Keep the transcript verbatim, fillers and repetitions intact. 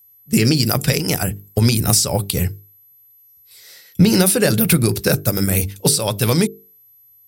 Det är mina pengar och mina saker. Mina föräldrar tog upp detta med mig och sa att det var mycket